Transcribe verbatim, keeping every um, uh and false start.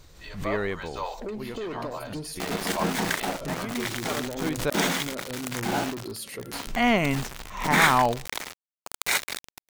variable. Well, you're and how